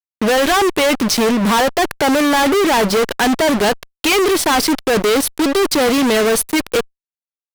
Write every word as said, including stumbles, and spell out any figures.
वेलरामपेट झील भारतक तमिलनाडु राज्यक अंतर्गत केंद्र शासित प्रदेश पुडुचेरी में अवस्थित एक